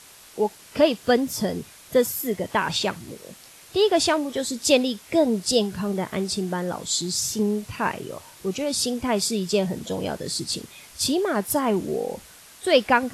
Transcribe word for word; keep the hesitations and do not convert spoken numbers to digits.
我可以分成这四个大项目。第一个项目就是建立更健康的安亲班老师心态哦，我觉得心态是一件很重要的事情。起码在我最刚